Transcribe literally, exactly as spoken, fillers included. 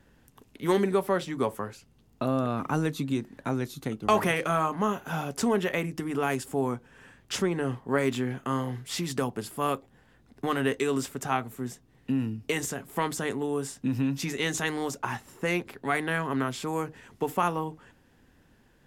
You want me to go first? You go first. Uh, I'll let you get. I'll let you take the. Okay. Right. Uh, my uh, two hundred eighty-three likes for Trina Rager. Um, she's dope as fuck. One of the illest photographers mm. in from Saint Louis. Mm-hmm. She's in Saint Louis, I think, right now. I'm not sure, but follow